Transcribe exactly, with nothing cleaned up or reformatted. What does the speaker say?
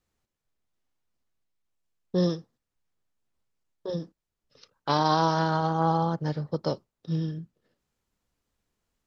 うん、うん。ああ、なるほど。うん。